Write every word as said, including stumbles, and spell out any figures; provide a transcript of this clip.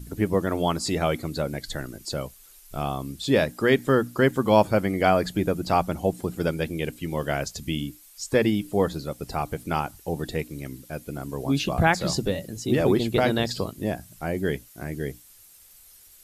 people are going to want to see how he comes out next tournament. So, um, so yeah, great for great for golf having a guy like Spieth up the top, and hopefully for them they can get a few more guys to be steady forces up the top, if not overtaking him at the number one spot. We should spot, practice so. a bit and see yeah, if we, we can get practice. the next one. Yeah, I agree. I agree.